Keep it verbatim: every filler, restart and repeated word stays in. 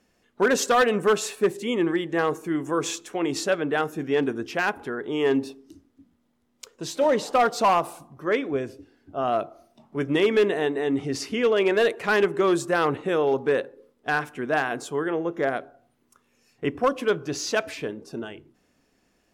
We're going to start in verse fifteen and read down through verse twenty-seven, down through the end of the chapter. And the story starts off great with uh, with Naaman and, and his healing, and then it kind of goes downhill a bit after that. So we're going to look at a portrait of deception tonight.